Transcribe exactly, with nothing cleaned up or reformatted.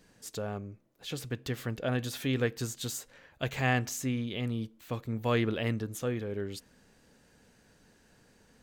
It's, um, it's just a bit different, and I just feel like there's just I can't see any fucking viable end in sight either.